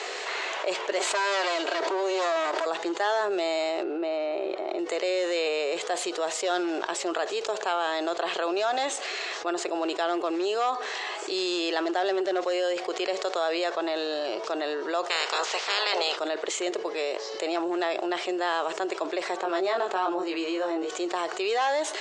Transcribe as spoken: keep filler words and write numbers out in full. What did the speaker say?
expresar el repudio por las pintadas. Me, me enteré de esta situación hace un ratito, estaba en otras reuniones, bueno, se comunicaron conmigo y lamentablemente no he podido discutir esto todavía con el, con el bloque de concejales ni con el presidente porque teníamos una, una agenda bastante compleja esta mañana, estábamos divididos en distintas actividades.